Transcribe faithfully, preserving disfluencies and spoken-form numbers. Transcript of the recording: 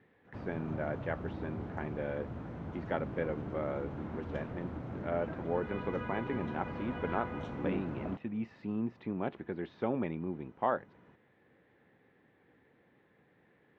and uh, Jefferson kind of, he's got a bit of uh, resentment uh, towards him, so they're planting enough seeds, but not laying into these scenes too much because there's so many moving parts.